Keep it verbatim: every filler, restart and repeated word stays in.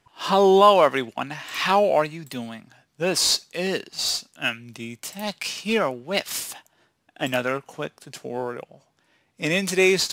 Hello everyone, how are you doing? This is M D Tech here with another quick tutorial. And in today's